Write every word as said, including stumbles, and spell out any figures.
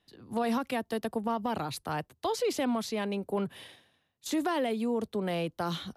voi hakea töitä kuin vaan varastaa. Että tosi semmoisia niin kuin syvälle juurtuneita